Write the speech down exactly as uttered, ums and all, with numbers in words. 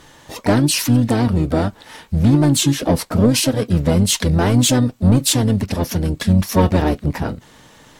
Ganz viel darüber, wie man sich auf größere Events gemeinsam mit seinem betroffenen Kind vorbereiten kann.